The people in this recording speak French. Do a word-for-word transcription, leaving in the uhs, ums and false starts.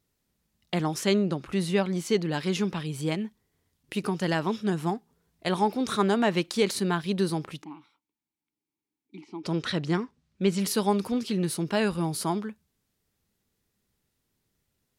Elle enseigne dans plusieurs lycées de la région parisienne, puis quand elle a vingt-neuf ans, elle rencontre un homme avec qui elle se marie deux ans plus tard. Ils s'entendent très bien, mais ils se rendent compte qu'ils ne sont pas heureux ensemble.